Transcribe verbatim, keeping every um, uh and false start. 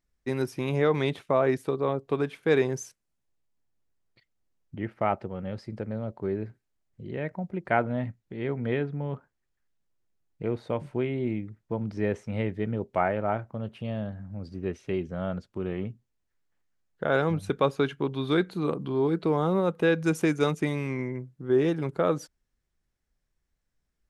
Sendo assim, realmente faz toda, toda a diferença. De fato, mano, eu sinto a mesma coisa. E é complicado, né? Eu mesmo, eu só fui, vamos dizer assim, rever meu pai lá quando eu tinha uns dezesseis anos por aí. Caramba, você passou, tipo, dos oito dos oito anos até dezesseis anos sem ver ele, no caso?